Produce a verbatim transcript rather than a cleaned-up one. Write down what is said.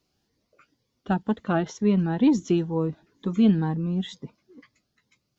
Tāpat kā es vienmēr izdzīvoju, tu vienmēr mirsti.